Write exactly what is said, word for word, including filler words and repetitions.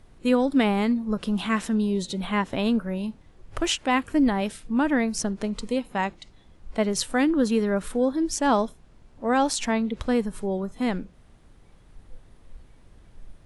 The old man, looking half amused and half angry, pushed back the knife, muttering something to the effect that his friend was either a fool himself, or else trying to play the fool with him.